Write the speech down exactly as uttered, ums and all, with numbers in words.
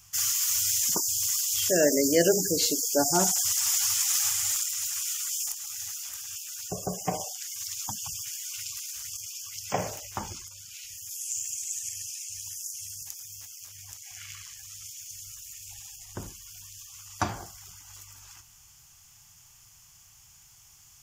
Şöyle yarım kaşık daha.